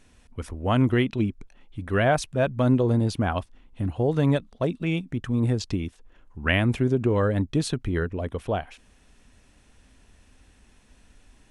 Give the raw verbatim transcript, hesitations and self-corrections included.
With one great leap, he grasped that bundle in his mouth, and holding it lightly between his teeth, ran through the door and disappeared like a flash.